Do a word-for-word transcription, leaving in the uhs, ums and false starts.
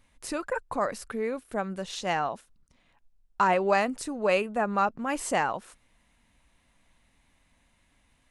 took a corkscrew from the shelf. I went to wake them up myself.